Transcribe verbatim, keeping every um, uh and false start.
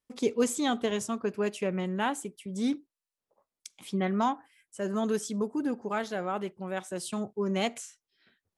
qui est aussi intéressant que toi, tu amènes là, c'est que tu dis, finalement, ça demande aussi beaucoup de courage d'avoir des conversations honnêtes